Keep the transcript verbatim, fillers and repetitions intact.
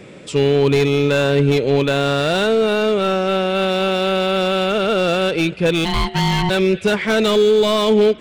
رسول الله أولئك الذين امتحن الله